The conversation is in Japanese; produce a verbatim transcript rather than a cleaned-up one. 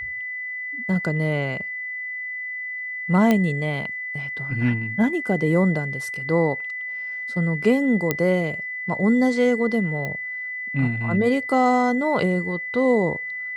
なんかね、前にね、えっと、な、うん。何かで読んだんですけど、その言語で、まあ、同じ英語でも、うんうあのアメん。リカの英語と、